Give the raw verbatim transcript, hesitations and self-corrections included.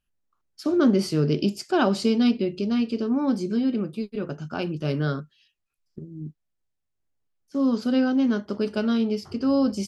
そうなんですよ。で、一から教えないといけないけども、自分よりも給料が高いみたいな、うん、そう、それがね、納得いかないんですけど、実